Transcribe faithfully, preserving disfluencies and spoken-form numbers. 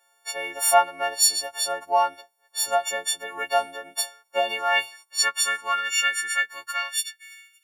The Phantom Menace is episode one, so that joke's a bit redundant. But anyway, it's episode one of the Show Free Fake podcast.